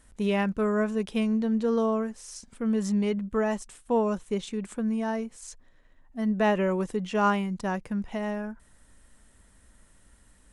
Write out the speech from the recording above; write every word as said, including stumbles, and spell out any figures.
The emperor of the kingdom Dolorous, from his mid-breast forth issued from the ice, and better with a giant I compare.